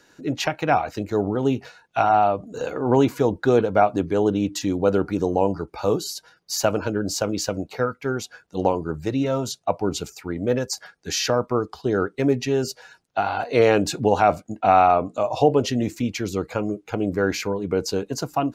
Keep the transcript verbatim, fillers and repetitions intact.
and check it out. I think you'll really, uh, really feel good about the ability to, whether it be the longer posts, seven hundred seventy-seven characters, the longer videos, upwards of three minutes, the sharper, clearer images, uh, and we'll have uh, a whole bunch of new features that are coming coming very shortly. But it's a it's a fun